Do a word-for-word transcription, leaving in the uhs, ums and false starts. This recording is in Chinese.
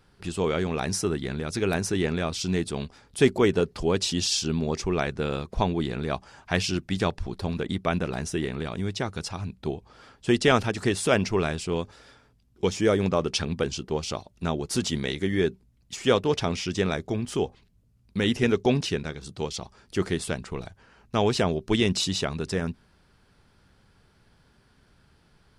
比如说我要用蓝色的颜料，这个蓝色颜料是那种最贵的土耳其石磨出来的矿物颜料，还是比较普通的一般的蓝色颜料，因为价格差很多，所以这样他就可以算出来说我需要用到的成本是多少，那我自己每一个月需要多长时间来工作，每一天的工钱大概是多少，就可以算出来。那我想我不厌其详的这样